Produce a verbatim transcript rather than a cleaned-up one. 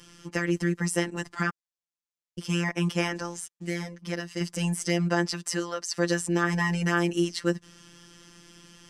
thirty-three percent with proper care and candles. Then get a fifteen stem bunch of tulips for just nine ninety-nine each with